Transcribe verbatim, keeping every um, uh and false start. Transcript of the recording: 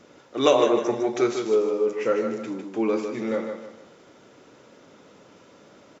a lot of the promoters were trying to pull us in lah.